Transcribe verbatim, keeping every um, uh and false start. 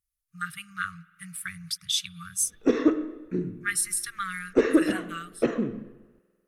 loving mum and friend that she was. My sister Mara, for her love,